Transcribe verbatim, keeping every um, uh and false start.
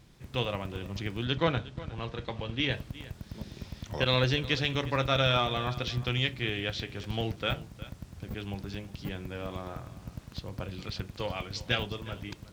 tota la banda de música d'Ulldecona. Un altre cop bon dia. Per a la gent que s'ha incorporat ara a la nostra sintonia, que ja sé que és molta, perquè és molta gent que anda a la... el seu aparell receptor a les deu del matí.